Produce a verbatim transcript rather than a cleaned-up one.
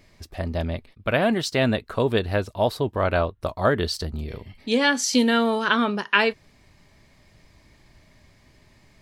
this pandemic. But I understand that COVID has also brought out the artist in you. Yes, you know, um, I